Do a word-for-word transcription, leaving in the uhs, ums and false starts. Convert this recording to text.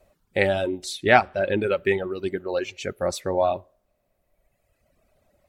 And yeah, that ended up being a really good relationship for us for a while.